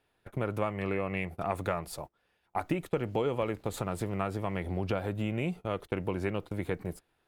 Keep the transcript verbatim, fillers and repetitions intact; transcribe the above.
takmer dva milióny Afgáncov. A tí, ktorí bojovali, to sa nazývame, nazývame ich mudžahedíny, ktorí boli z jednotlivých etnických